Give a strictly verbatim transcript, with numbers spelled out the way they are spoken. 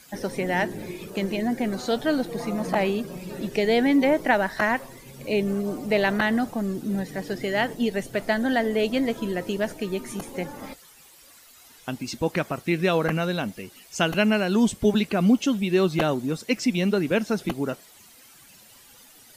la sociedad, que entiendan que nosotros los pusimos ahí y que deben de trabajar en, de la mano con nuestra sociedad y respetando las leyes legislativas que ya existen. Anticipó que a partir de ahora en adelante saldrán a la luz pública muchos videos y audios exhibiendo a diversas figuras